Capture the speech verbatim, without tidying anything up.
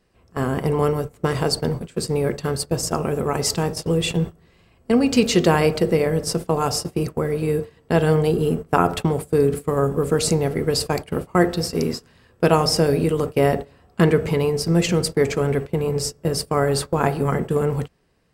uh, and one with my husband, which was a New York Times bestseller, The Rice Diet Solution. And we teach a diet there. It's a philosophy where you not only eat the optimal food for reversing every risk factor of heart disease, but also you look at underpinnings, emotional and spiritual underpinnings, as far as why you aren't doing what